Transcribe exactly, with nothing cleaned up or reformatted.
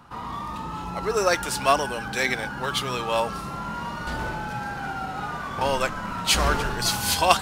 I really like this model though, I'm digging it. Works really well. Oh, that Charger is fucking